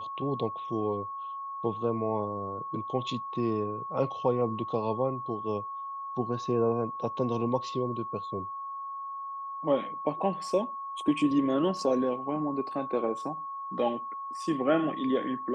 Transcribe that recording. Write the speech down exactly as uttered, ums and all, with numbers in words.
partout. Donc, faut, euh, faut vraiment euh, une quantité euh, incroyable de caravanes pour, euh, pour essayer d'atteindre d'atteindre le maximum de personnes. Ouais, par contre, ça, ce que tu dis maintenant, ça a l'air vraiment d'être intéressant. Donc, si vraiment il y a une